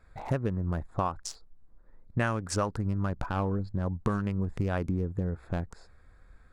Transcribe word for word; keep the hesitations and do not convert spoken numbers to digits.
heaven in my thoughts, now exulting in my powers, now burning with the idea of their effects.